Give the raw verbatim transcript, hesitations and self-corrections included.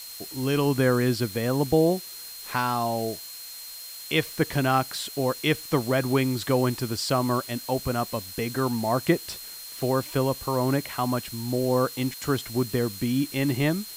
little there is available, how if the Canucks or if the Red Wings go into the summer and open up a bigger market for Filip Hronek, how much more interest would there be in him?